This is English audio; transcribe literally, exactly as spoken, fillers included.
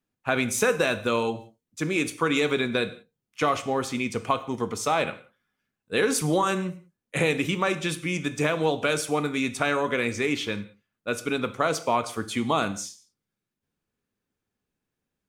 Having said that, though, to me, it's pretty evident that Josh Morrissey needs a puck mover beside him. There's one, and he might just be the damn well best one in the entire organization that's been in the press box for two months.